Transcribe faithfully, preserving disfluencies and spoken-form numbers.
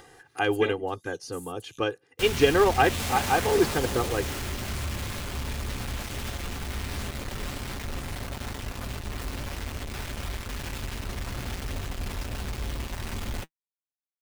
I wouldn't Fair. want that so much. But in general, I've, I, I've always kind of felt like